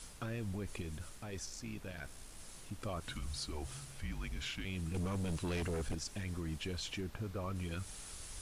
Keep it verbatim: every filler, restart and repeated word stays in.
I am wicked, I see that, he thought to himself, feeling ashamed a moment later of his angry gesture to Danya.